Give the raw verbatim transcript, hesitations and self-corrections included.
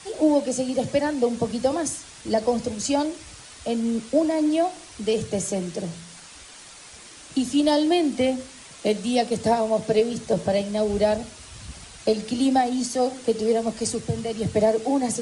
Hubo que seguir esperando un poquito más la construcción en un año de este centro. Y finalmente, el día que estábamos previstos para inaugurar, el clima hizo que tuviéramos que suspender y esperar una semana.